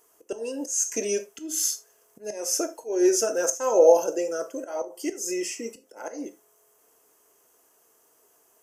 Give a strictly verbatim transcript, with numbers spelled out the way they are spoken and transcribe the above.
estão inscritos nessa coisa, nessa ordem natural que existe e que está aí.